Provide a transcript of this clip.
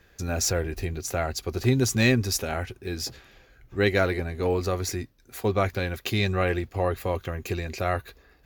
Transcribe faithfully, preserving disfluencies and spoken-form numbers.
isn't necessarily a team that starts, but the team that's named to start is Ray Galligan in goals. Obviously, full back line of Cian Riley, Pádraig Faulkner and Killian Clark.